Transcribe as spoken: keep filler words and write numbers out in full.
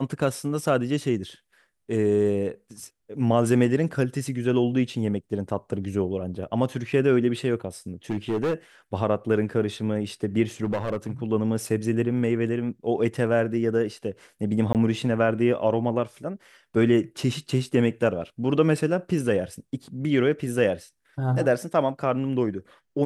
mantık aslında sadece şeydir. Ee, s- malzemelerin kalitesi güzel olduğu için yemeklerin tatları güzel olur ancak. Ama Türkiye'de öyle bir şey yok aslında. Türkiye'de baharatların karışımı, işte bir sürü baharatın kullanımı, sebzelerin, meyvelerin o ete verdiği ya da işte ne bileyim hamur işine verdiği aromalar falan, böyle çeşit çeşit yemekler var. Burada mesela pizza yersin. İki, bir euroya pizza yersin. Ne Aha. dersin? Tamam, karnım doydu.